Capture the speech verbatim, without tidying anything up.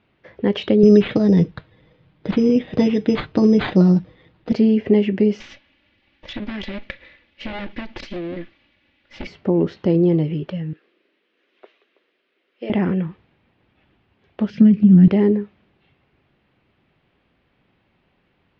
na čtení myšlenek. Dřív, než bys pomyslel, dřív, než bys třeba řekl, že nepatříme, si spolu stejně nevídem. Je ráno. Poslední leden.